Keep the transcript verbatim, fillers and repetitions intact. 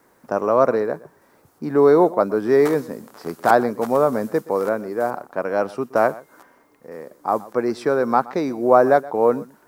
la barrera, y luego cuando lleguen, se, se instalen cómodamente, podrán ir a cargar su tag eh, a precio además que iguala con